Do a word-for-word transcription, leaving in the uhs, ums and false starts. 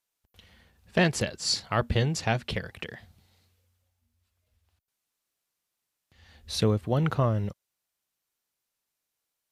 Fansets. Our pins have character. So if OneCon